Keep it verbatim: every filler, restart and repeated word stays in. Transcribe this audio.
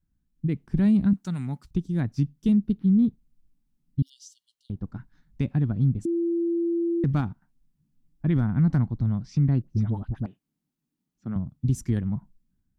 で、クライアントの目的が実験的に利用してみたいとかであればいいんです。例えば、あるいはあなたのことの信頼値の方が高い。そのリスクよりも。